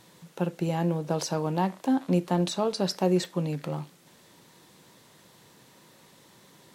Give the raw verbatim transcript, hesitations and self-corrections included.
Per piano del segon acte ni tan sols està disponible.